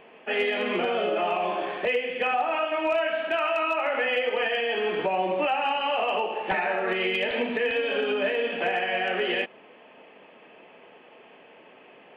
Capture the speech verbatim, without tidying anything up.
In the long, he's gone where stormy winds won't blow, carrying to